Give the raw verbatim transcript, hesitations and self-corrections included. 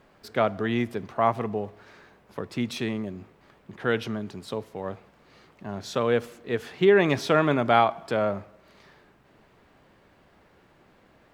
God-breathed and profitable for teaching and encouragement and so forth. Uh, so if if hearing a sermon about uh,